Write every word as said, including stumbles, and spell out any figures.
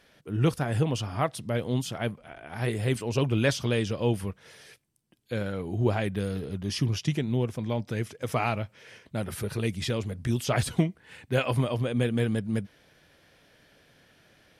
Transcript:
lucht hij helemaal zijn hart bij ons. Hij, hij heeft ons ook de les gelezen over uh, hoe hij de, de journalistiek in het noorden van het land heeft ervaren. Nou, dat vergeleek hij zelfs met Bild-Zeitung. De, of, of met, met, met, met